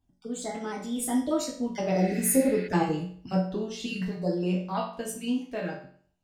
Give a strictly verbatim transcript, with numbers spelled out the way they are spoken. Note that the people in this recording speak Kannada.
ಶರ್ಮಾಜಿ ಸಂತೋಷಕೂಟಗಳಲ್ಲಿ ಸೇರುತ್ತಾರೆ ಮತ್ತು ಶೀಘ್ರದಲ್ಲೇ ಆಪ್ತ ಸ್ನೇಹಿತರಾಗುತ್ತಾರೆ.